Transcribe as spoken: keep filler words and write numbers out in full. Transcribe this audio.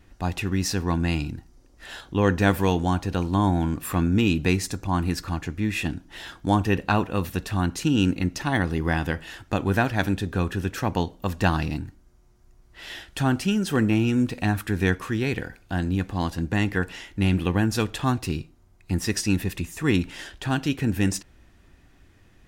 by Teresa Romaine. Lord Deverell wanted a loan from me based upon his contribution, wanted out of the tontine entirely rather, but without having to go to the trouble of dying. Tontines were named after their creator, a Neapolitan banker named Lorenzo Tonti. In sixteen fifty-three, Tonti convinced